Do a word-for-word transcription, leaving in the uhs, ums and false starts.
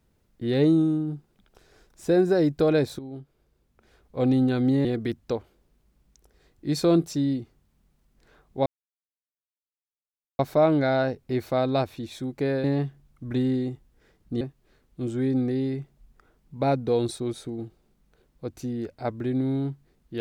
Iyai senze itolesu oninyamie bito isonti wafanga efalafisuke bli nzwine badonsosu oti abrinu